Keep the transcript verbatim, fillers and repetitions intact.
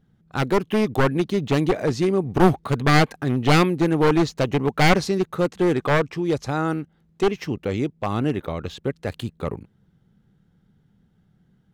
اگر تُہۍ گۄڈٕنِکہِ جنگہِ عظیمہ برٛونٛہہ خدمات انجام دِنہٕ وٲلِس تجربہٕ کار سٕنٛدِ خٲطرٕ ریکارڈ چھِو یژھان، تیٚلہِ چھُو تۄہہِ پانہٕ ریکارڈَس پٮ۪ٹھ تحقیق کرُن۔